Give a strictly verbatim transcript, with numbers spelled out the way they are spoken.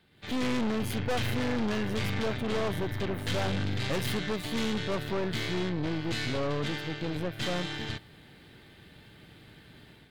Qui même si parfument, elles explorent tous leurs êtres de femmes. Elles se peaufinent, parfois elles fument, elles déplorent des trucs qu'elles affament.